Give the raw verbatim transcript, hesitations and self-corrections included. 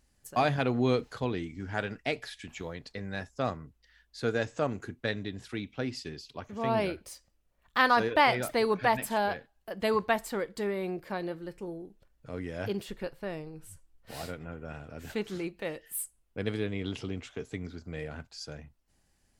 So. I had a work colleague who had an extra joint in their thumb, so their thumb could bend in three places like a right. finger. Right, and so I they, bet they, they were better. They were better at doing kind of little, oh yeah, intricate things. Well, I don't know that. I don't... Fiddly bits. They never did any little intricate things with me, I have to say.